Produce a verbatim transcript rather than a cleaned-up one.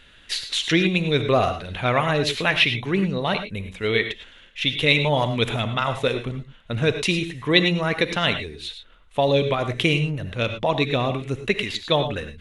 streaming with blood and her eyes flashing green lightning through it, she came on with her mouth open and her teeth grinning like a tiger's, followed by the king and her bodyguard of the thickest goblin,